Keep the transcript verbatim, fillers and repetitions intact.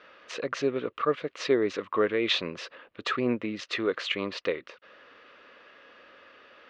exhibit a perfect series of gradations between these two extreme states.